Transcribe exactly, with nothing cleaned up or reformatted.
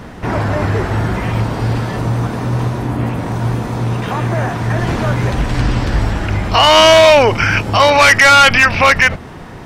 Oh! Oh my god, you're fucking...